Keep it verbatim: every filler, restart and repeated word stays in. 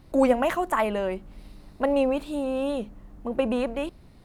กูยังไม่เข้าใจเลยมันมีวิธีมึงไปบีฟดิ